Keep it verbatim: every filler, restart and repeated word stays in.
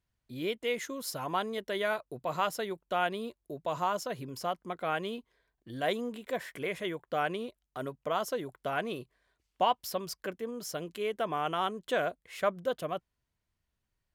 एतेषु सामान्यतया उपहासयुक्तानि, उपहासहिंसात्मकानि, लैङ्गिकश्लेषयुक्तानि, अनुप्रासयुक्तानि, पाप्संस्कृतिं सङ्केतमानान् च शब्दचमत्काराणि भवन्ति।